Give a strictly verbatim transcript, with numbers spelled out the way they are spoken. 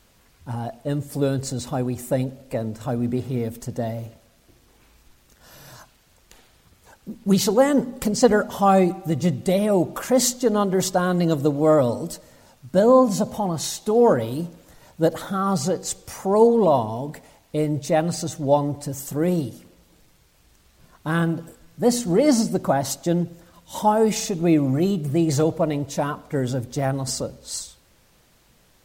uh, influences how we think and how we behave today. We shall then consider how the Judeo-Christian understanding of the world builds upon a story that has its prologue in Genesis one to three. And this raises the question, how should we read these opening chapters of Genesis?